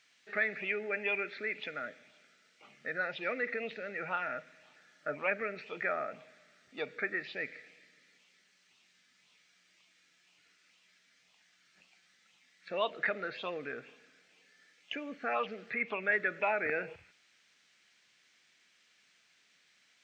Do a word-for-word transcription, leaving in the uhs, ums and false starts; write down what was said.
praying for you when you're asleep tonight. If that's the only concern you have of reverence for God, you're pretty sick. So up come the soldiers. Two thousand people made a barrier